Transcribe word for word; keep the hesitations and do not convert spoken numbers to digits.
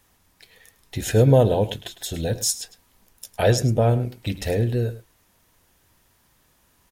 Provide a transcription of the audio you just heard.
Die Firma lautete zuletzt "Eisenbahn Gittelde".